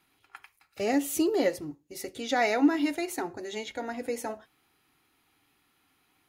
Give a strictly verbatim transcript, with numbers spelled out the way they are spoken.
É assim mesmo. Isso aqui já é uma refeição. Quando a gente quer uma refeição